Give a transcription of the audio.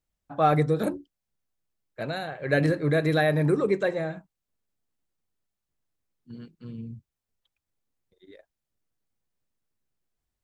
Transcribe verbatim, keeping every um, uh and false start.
apa gitu kan? Karena udah di, udah dilayanin dulu kitanya. Mm-mm. Iya.